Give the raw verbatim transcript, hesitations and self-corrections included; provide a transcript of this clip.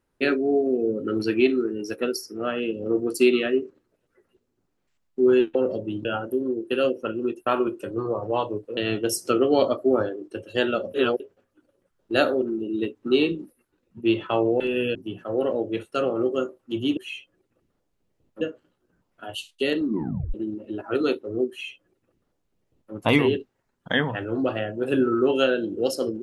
جابوا نموذجين من الذكاء الاصطناعي روبوتين يعني، وبرقوا بيقعدوهم وكده وخلوهم يتفاعلوا ويتكلموا مع بعض وكده. آه، بس التجربة وقفوها، يعني أنت تتخيل لو لو لقوا إن الاتنين بيحوروا بيحوروا أو بيخترعوا لغة جديدة عشان اللي حواليهم ما يفهموش. أنت ايوه، متخيل؟ ايوه. يعني هم هيعملوا اللغة اللي وصلوا